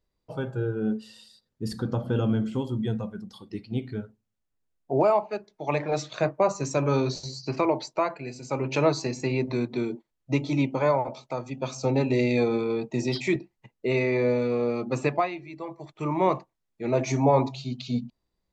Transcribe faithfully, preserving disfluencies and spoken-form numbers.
En fait, euh, est-ce que tu as fait la même chose ou bien tu avais d'autres techniques? Ouais, en fait, pour les classes prépa, c'est ça le, c'est ça l'obstacle et c'est ça le challenge, c'est essayer de, de, d'équilibrer entre ta vie personnelle et euh, tes études. Et euh, ben, c'est pas évident pour tout le monde. Il y en a du monde qui, qui,